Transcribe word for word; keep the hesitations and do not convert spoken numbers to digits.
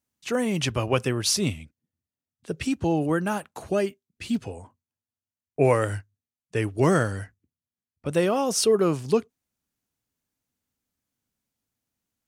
strange about what they were seeing. The people were not quite people. Or they were, but they all sort of looked